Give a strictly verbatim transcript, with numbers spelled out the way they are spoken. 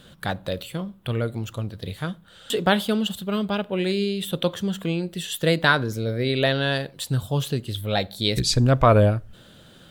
κάτι τέτοιο. Το λέω και μου σκόνεται τρίχα. Υπάρχει όμως αυτό το πράγμα πάρα πολύ στο toxic masculinity στους straight άντρες. Δηλαδή λένε συνεχώς τέτοιες βλακίες. Σε μια παρέα